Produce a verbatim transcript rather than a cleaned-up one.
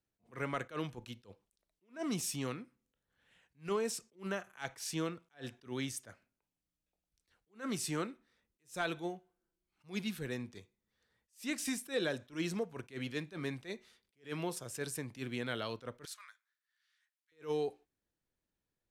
remarcar un poquito. Una misión no es una acción altruista. Una misión es algo muy diferente. Sí existe el altruismo porque evidentemente queremos hacer sentir bien a la otra persona. Pero